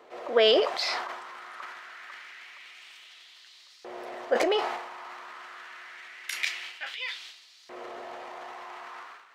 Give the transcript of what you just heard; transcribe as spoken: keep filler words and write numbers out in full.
Wait. Look at me.